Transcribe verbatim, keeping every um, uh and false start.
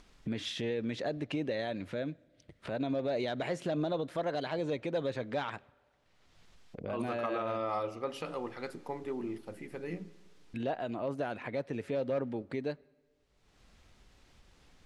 مش مش قد كده يعني، فاهم؟ فانا ما بقى يعني بحس لما انا بتفرج على حاجه زي كده بشجعها. يبقى قصدك على انا. اشغال شقه والحاجات الكوميدي والخفيفه دي؟ لا، انا قصدي على الحاجات اللي فيها ضرب وكده.